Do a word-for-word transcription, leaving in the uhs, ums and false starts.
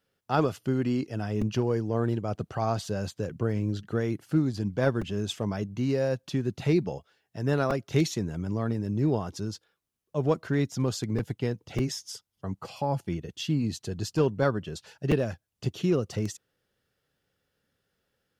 I'm a foodie and I enjoy learning about the process that brings great foods and beverages from idea to the table. And then I like tasting them and learning the nuances of what creates the most significant tastes, from coffee to cheese to distilled beverages. I did a tequila taste